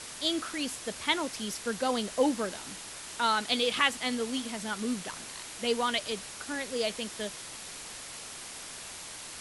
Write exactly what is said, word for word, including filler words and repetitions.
increased the penalties for going over them. Um, and it has, and the league has not moved on that. They want to, it currently, I think the